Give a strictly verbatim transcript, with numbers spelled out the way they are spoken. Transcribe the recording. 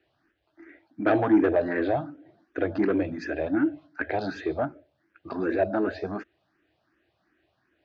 Va morir de vellesa, tranquil·lament i serena, a casa seva, rodejat de la seva família.